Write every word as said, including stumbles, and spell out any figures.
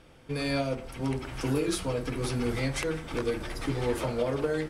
They, uh, well, the latest one, I think, was in New Hampshire, where the people were from Waterbury.